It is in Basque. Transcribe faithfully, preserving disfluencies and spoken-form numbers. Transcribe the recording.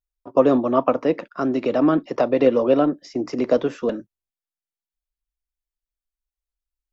Napoleon Bonapartek handik eraman eta bere logelan zintzilikatu zuen.